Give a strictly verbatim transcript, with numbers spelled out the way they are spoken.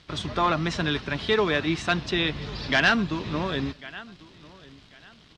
Resultado de las mesas en el extranjero, Beatriz Sánchez ganando, ¿no? En, ganando.